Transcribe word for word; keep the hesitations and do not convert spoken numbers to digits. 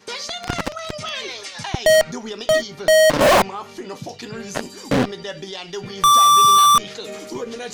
Hey, the way me evil, I'm off for no fucking reason. When me there behind the wheels driving in a vehicle, when me not